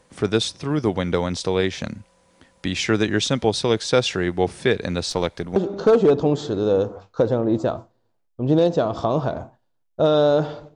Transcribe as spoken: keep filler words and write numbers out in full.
for this through-the-window installation. Be sure that your simple sill accessory will fit in the selected window. 科学通识的课程里讲，我们今天讲航海，呃。